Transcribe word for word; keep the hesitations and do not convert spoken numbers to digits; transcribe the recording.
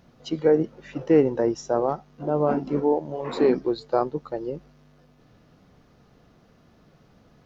Kigali Fidèle Ndayisaba n'abandi bo mu nzego zitandukanye